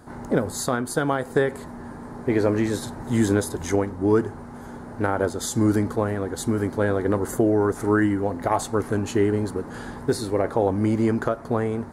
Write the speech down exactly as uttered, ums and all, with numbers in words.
you know, semi-thick, because I'm just using this to joint wood, not as a smoothing plane, like a smoothing plane, like a number four or three, you want gossamer thin shavings, but this is what I call a medium cut plane.